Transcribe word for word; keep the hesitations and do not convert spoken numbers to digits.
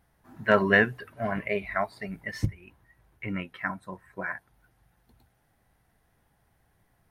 The lived on a housing estate in a council flat.